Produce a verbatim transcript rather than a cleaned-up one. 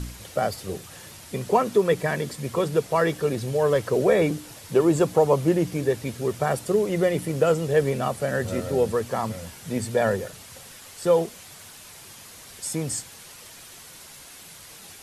to pass through. In quantum mechanics, because the particle is more like a wave, there is a probability that it will pass through, even if it doesn't have enough energy right. to overcome right. this barrier. So, since